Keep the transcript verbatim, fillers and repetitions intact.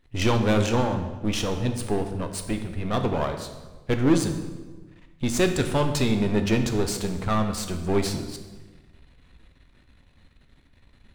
Jean Valjean, we shall henceforth not speak of him otherwise, had risen. He said to Fantine in the gentlest and calmest of voices,